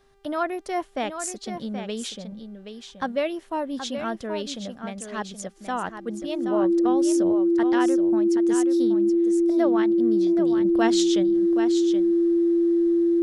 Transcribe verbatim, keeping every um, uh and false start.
In order to effect order such, to an effect innovation, such an innovation, a very far-reaching alteration far of men's habits of thought habits would be involved also involved at also other points of the scheme than the one immediately in question. question.